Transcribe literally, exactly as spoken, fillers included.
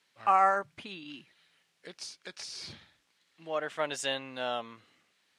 R P. It's it's. Waterfront is in um,